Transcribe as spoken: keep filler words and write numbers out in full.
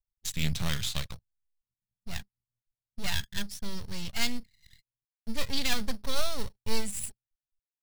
It's the entire cycle. Yeah. Yeah, absolutely. And, the, you know, the goal is